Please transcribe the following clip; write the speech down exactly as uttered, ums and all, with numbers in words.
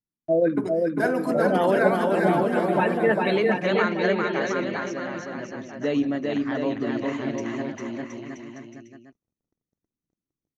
هقول هقول ده اللي كنا هقول هقول وبعد كده اتكلمنا كلام عن جريمه التعسير. دايما دايما برضه